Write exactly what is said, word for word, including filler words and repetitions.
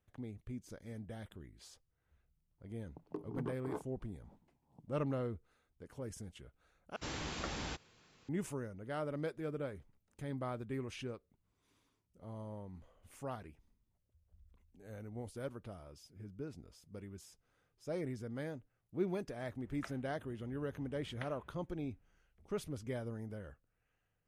Me Pizza and Daiquiris. Again, open daily at four p.m. Let them know that Clay sent you. New friend, the guy that I met the other day, came by the dealership um, Friday and he wants to advertise his business. But he was saying, he said, man, we went to Acme Pizza and Daiquiris on your recommendation, had our company Christmas gathering there.